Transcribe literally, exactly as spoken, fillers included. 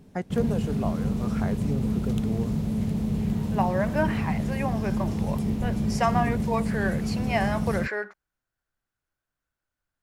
还真的是老人和孩子用的会更多。老人跟孩子用的会更多，那相当于说是青年或者是